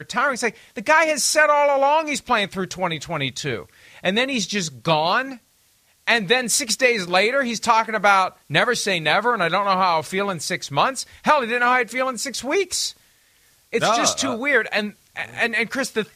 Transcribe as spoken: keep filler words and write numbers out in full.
retiring. It's like the guy has said all along he's playing through twenty twenty-two. And then he's just gone. And then six days later, he's talking about never say never, and I don't know how I'll feel in six months. Hell, he didn't know how I'd feel in six weeks. It's no, just too uh, weird. And, and, and Chris, the